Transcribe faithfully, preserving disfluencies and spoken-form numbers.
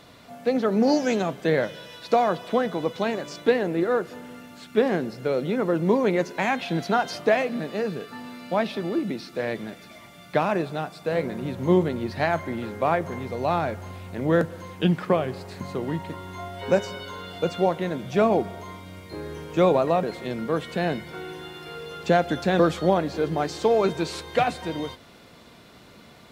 Things are moving up there. Stars twinkle, the planets spin, the earth spins, the universe moving, it's action. It's not stagnant, is it? Why should we be stagnant? God is not stagnant. He's moving, He's happy, He's vibrant, He's alive, and we're in Christ. So we can, let's, let's walk into Job. Job, I love this, in verse ten. Chapter ten, verse one, he says, my soul is disgusted with